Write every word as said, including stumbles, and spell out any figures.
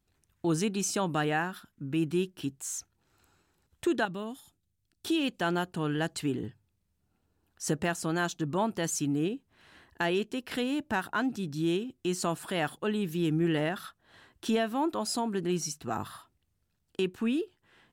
aux éditions Bayard, B D Kids. Tout d'abord, qui est Anatole Latwille? Ce personnage de bande dessinée a été créé par Anne Didier et son frère Olivier Muller, qui inventent ensemble des histoires. Et puis,